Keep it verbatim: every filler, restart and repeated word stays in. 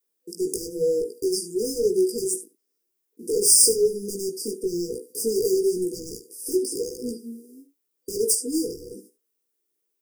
I think that is rare because there's so many people creating that figure, mm-hmm. and it's real.